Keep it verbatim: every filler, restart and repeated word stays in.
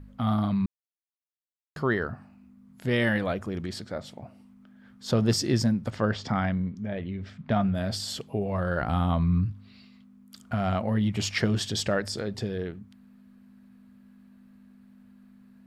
um, career, very likely to be successful. So this isn't the first time that you've done this, or um, uh, or you just chose to start uh, to